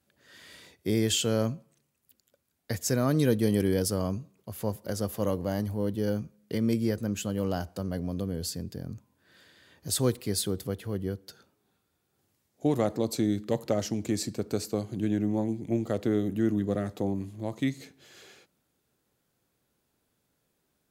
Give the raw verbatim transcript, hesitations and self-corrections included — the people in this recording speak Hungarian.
És uh, egyszerűen annyira gyönyörű ez a, a, fa, ez a faragvány, hogy uh, én még ilyet nem is nagyon láttam, megmondom őszintén. Ez hogy készült, vagy hogy jött? Horváth Laci taktársunk készített ezt a gyönyörű munkát, ő Győrújbaráton lakik.